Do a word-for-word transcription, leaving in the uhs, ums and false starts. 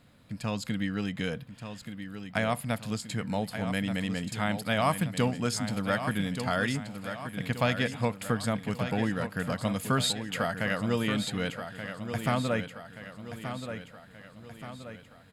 can tell it's going to be really good. I can tell it's going to be really good. I often have to listen to it multiple, many, many, many times, and I often don't listen to the record in entirety. Like if I get hooked, for example, with the Bowie record, like on the first track, I got really into it. I found that I, I found that I, I found that I.